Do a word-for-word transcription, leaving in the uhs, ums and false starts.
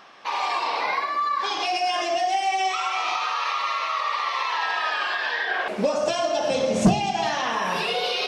Gostaram da feiticeira? Sim!